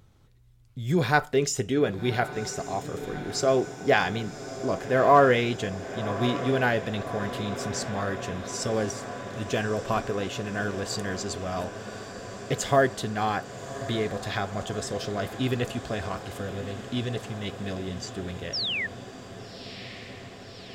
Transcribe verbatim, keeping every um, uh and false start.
you have things to do and we have things to offer for you. So yeah, I mean, look, they're our age, and you know, we, you and I have been in quarantine since March, and so has the general population and our listeners as well. It's hard to not be able to have much of a social life, even if you play hockey for a living, even if you make millions doing it.